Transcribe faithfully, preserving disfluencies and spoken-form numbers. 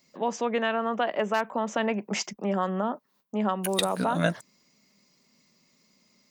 Volkswagen Arena'da Ezel konserine gitmiştik Nihan'la. Nihan, Buğra, ben. Evet.